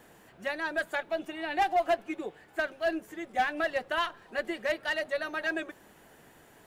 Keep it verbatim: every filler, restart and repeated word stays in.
જેને અમે સરપંચ શ્રીને અનેક વખત કીધું, સરપંચ શ્રી ધ્યાનમાં લેતા નથી. ગઈકાલે જેના માટે અમે